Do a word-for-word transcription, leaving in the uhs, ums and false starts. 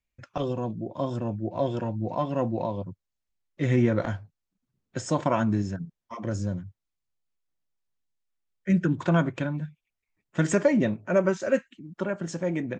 أغرب وأغرب وأغرب وأغرب وأغرب. إيه هي بقى؟ السفر عند الزمن، عبر الزمن. أنت مقتنع بالكلام ده؟ فلسفيا أنا بسألك بطريقة فلسفية جدا،